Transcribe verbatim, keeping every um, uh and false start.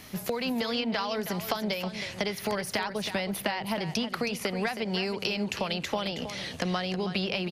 forty million dollars in funding that is for establishments that had a decrease in revenue in twenty twenty. The money will be a